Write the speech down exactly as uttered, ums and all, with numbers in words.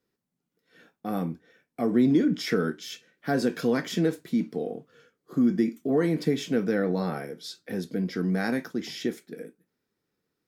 Um, a renewed church has a collection of people who the orientation of their lives has been dramatically shifted